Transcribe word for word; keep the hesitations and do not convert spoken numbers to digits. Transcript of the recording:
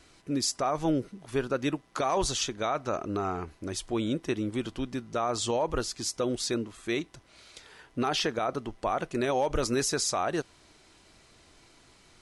Estava um verdadeiro caos a chegada na, na Expo Inter, em virtude das obras que estão sendo feitas na chegada do parque, né? Obras necessárias.